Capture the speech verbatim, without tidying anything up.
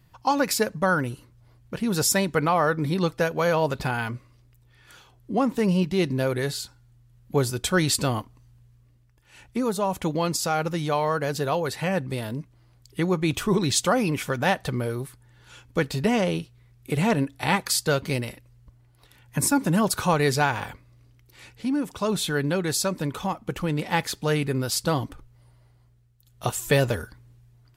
All except Bernie, but he was a Saint Bernard and he looked that way all the time. One thing he did notice was the tree stump. It was off to one side of the yard as it always had been. It would be truly strange for that to move, but today it had an axe stuck in it. And something else caught his eye. He moved closer and noticed something caught between the axe blade and the stump. A feather.